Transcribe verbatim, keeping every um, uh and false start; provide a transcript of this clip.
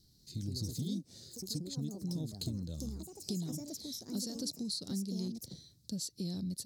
Philosophie zugeschnitten auf Kinder. Genau. Also er hat das Buch so angelegt, dass er mit